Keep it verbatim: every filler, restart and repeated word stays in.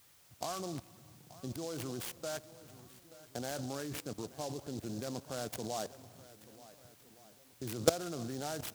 Arnold enjoys the respect and admiration of Republicans and Democrats alike. He's a veteran of the United States